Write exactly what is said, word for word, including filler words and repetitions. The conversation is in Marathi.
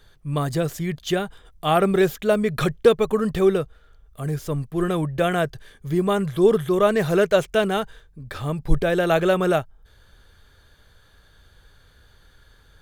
माझ्या सीटच्या आर्मरेस्टला मी घट्ट पकडून ठेवलं आणि संपूर्ण उड्डाणात विमान जोरजोराने हलत असताना घाम फुटायला लागला मला.